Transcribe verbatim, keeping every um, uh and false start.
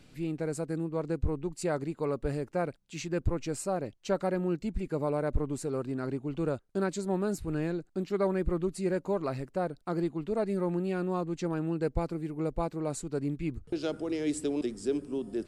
fie interesate nu doar de producția agricolă pe hectar, ci și de procesare, cea care multiplică valoarea produselor din agricultură. În acest moment, spune el, în ciuda unei producții record la hectar, agricultura din România nu aduce mai mult de patru virgulă patru la sută din P I B. Japonia este un exemplu de